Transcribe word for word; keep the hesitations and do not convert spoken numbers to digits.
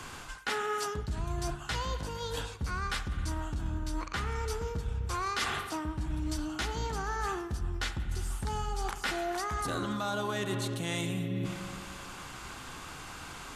Tell them by the way that you came.